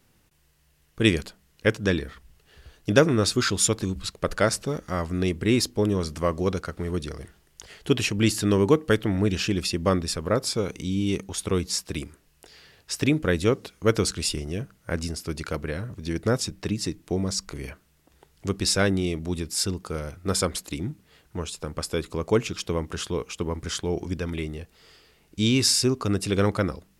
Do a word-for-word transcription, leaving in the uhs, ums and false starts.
Привет, это Далер. Недавно у нас вышел сотый выпуск подкаста, а в ноябре исполнилось два года, как мы его делаем. Тут еще близится Новый год, поэтому мы решили всей бандой собраться и устроить стрим. Стрим пройдет в это воскресенье, одиннадцатого декабря, в девятнадцать тридцать по Москве. В описании будет ссылка на сам стрим. Можете там поставить колокольчик, чтобы вам пришло, чтобы вам пришло уведомление. И ссылка на телеграм-канал.